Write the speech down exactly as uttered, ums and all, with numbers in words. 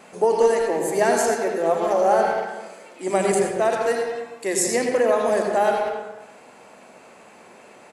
voto de confianza que te vamos a dar y manifestarte que siempre vamos a estar